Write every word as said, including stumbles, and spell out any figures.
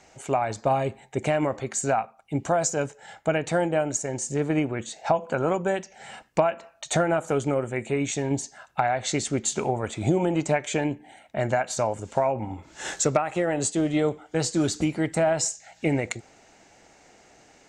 flies by, the camera picks it up. Impressive, but I turned down the sensitivity, which helped a little bit. But to turn off those notifications, I actually switched over to human detection, and that solved the problem. So back here in the studio, let's do a speaker test in the